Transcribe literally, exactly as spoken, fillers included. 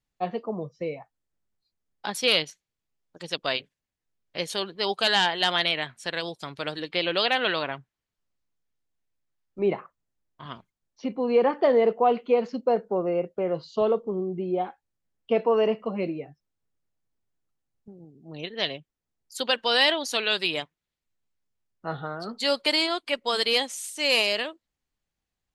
hace como sea. Así es, para que sepa ahí. Eso te busca la, la manera, se rebuscan, pero el que lo logran, lo logran. Mira, Ajá. si pudieras tener cualquier superpoder, pero solo por un día, ¿qué poder escogerías? Muérdale. Superpoder un solo día. Ajá. Yo creo que podría ser.